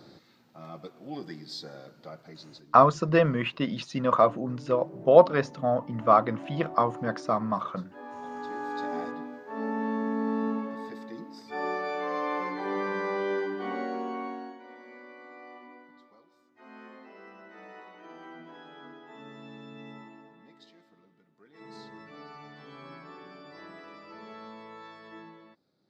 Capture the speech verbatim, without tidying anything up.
Außerdem möchte ich Sie noch auf unser Bordrestaurant in Wagen vier aufmerksam machen.